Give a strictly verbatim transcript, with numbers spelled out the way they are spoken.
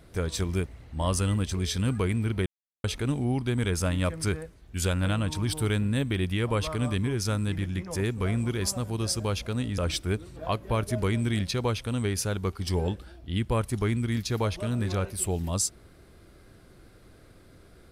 açıldı. Mağazanın açılışını Bayındır Belediye Başkanı Uğur Demirezen yaptı. Düzenlenen açılış törenine Belediye Başkanı Demirezen'le birlikte Bayındır Esnaf Odası Başkanı İzaçlı, AK Parti Bayındır İlçe Başkanı Veysel Bakıcıoğlu, İyi Parti Bayındır İlçe Başkanı Necati Solmaz,